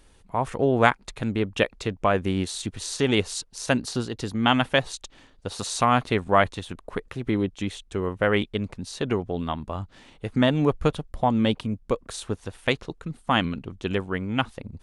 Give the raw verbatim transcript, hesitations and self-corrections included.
After all that can be objected by these supercilious censors, it is manifest the society of writers would quickly be reduced to a very inconsiderable number if men were put upon making books with the fatal confinement of delivering nothing